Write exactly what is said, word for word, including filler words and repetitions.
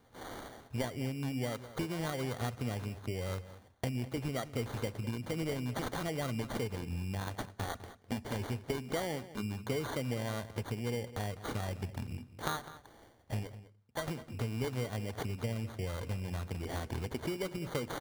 that when you are figuring out what you're optimizing for, and you're thinking about places that can be intimidating, you just kind of want to make sure they match up. Because if they don't, then you go somewhere that's a little outside the beaten path, and it doesn't deliver on what you're going for, then you're not going to be happy. But if you're looking for